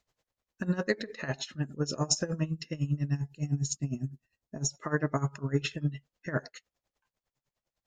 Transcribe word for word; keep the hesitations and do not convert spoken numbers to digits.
Another detachment was also maintained in Afghanistan as part of Operation Herrick.